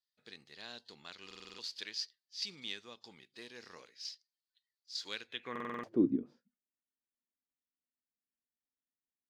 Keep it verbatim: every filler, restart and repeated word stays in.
aprenderá a tomar los postres sin miedo a cometer errores. Suerte con los estudios.